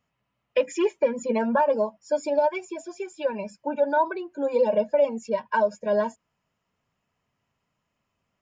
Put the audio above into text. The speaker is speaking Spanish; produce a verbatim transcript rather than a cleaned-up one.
Existen, sin embargo, sociedades y asociaciones cuyo nombre incluye la referencia a Australasia.